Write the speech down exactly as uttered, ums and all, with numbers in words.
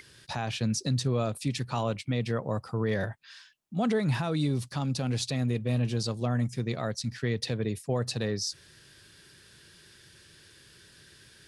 passions into a future college major or career. I'm wondering how you've come to understand the advantages of learning through the arts and creativity for today's